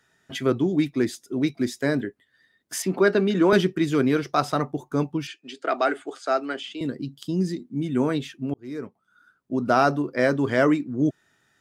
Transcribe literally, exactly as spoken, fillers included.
do Weekly, Weekly Standard, cinquenta milhões de prisioneiros passaram por campos de trabalho forçado na China e quinze milhões morreram. O dado é do Harry Wu.